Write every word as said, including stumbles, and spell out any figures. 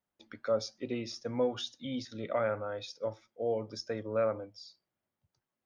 because it is the most easily ionized of all the stable elements.